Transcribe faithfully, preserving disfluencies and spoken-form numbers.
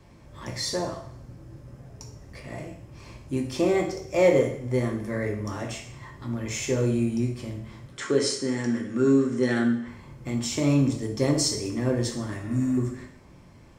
like so. Okay, you can't edit them very much. I'm going to show you, you can twist them and move them and change the density. Notice when I move,